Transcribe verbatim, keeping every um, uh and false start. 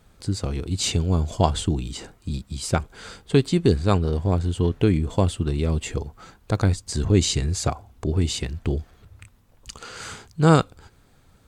至少有一千万话术 以, 以, 以上，所以基本上的话是说，对于话术的要求大概只会嫌少不会嫌多。那